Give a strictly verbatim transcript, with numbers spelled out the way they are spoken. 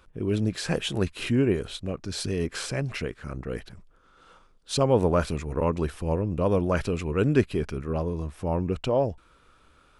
It was an exceptionally curious, not to say eccentric, handwriting. Some of the letters were oddly formed, other letters were indicated rather than formed at all.